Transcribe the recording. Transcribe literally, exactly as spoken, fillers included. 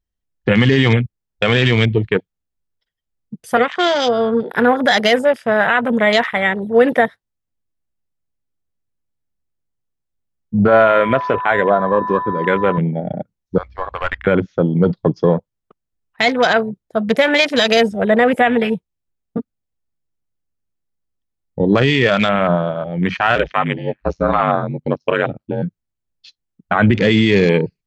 تعملي ايه اليومين تعملي ايه اليومين دول كده؟ بصراحة أنا واخدة أجازة فقاعدة مريحة يعني، وأنت؟ ده نفس الحاجه بقى، انا برضو واخد اجازه من زي ما انت واخده بالك كده، لسه الميد خلصان. حلو قوي. طب بتعمل إيه في الأجازة ولا ناوي تعمل إيه؟ والله انا مش عارف اعمل ايه، حاسس ان انا ممكن اتفرج على افلام. عندك اي